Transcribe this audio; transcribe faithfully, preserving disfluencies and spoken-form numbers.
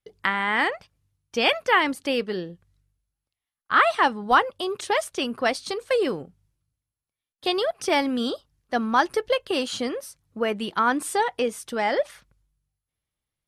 and ten times table. I have one interesting question for you. Can you tell me the multiplications where the answer is twelve?